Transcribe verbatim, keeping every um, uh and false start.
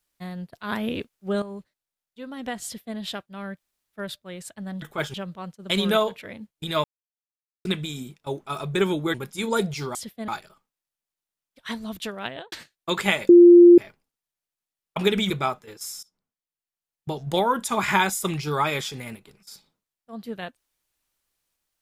and I will do my best to finish up Naruto first place, and then jump onto the and Boruto you know, train. You know, it's gonna be a, a bit of a weird, but do you like Jiraiya? I love Jiraiya. Okay. okay. I'm gonna be about this. But Boruto has some Jiraiya shenanigans. Don't do that.